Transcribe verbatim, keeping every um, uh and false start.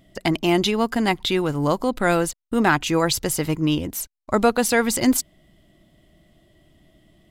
and Angie will connect you with local pros who match your specific needs. Or book a service instantly.